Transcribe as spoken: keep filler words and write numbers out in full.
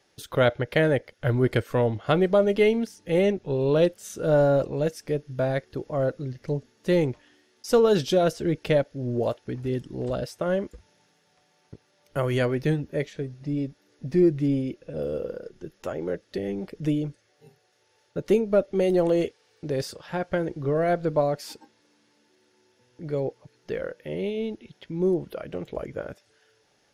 Scrap Mechanic. I'm Wicked from Honey Bunny Games, and let's uh, let's get back to our little thing. So let's just recap what we did last time. Oh yeah, we didn't actually did do the uh, the timer thing, the the thing, but manually this happened. Grab the box, go up there, and it moved. I don't like that.